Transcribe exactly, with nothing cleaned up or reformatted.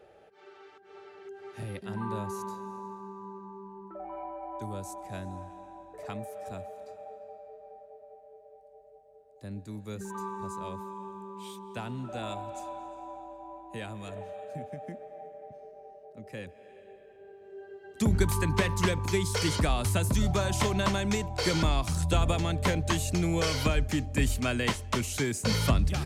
Hey Anderst, du hast keine Kampfkraft, denn du bist, pass auf, Standard. Ja, Mann. Okay. Du gibst den Battrap richtig Gas, hast überall schon einmal mitgemacht, aber man kennt dich nur, weil Pete dich mal echt beschissen fand.